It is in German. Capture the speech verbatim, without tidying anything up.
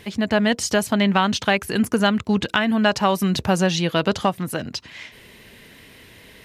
rechnet damit, dass von den Warnstreiks insgesamt gut hunderttausend Passagiere betroffen sind.